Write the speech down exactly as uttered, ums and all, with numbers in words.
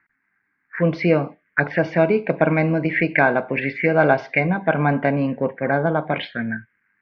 Funció: accessori que permet modificar la posició de l'esquena per mantenir incorporada la persona.